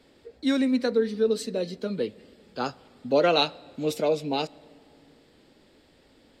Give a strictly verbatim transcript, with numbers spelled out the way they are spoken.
E o limitador de velocidade também, tá? Bora lá mostrar os máximos.